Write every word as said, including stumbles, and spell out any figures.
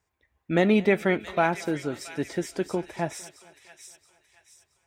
Many different classes of statistical tests